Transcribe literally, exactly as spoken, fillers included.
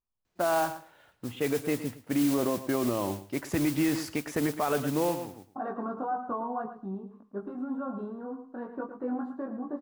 tá, não chega a ser esse frio europeu, não. O que, que você me diz? O que, que você me fala de novo? Olha, como eu tô à toa aqui, eu fiz um joguinho para que eu tenha umas perguntas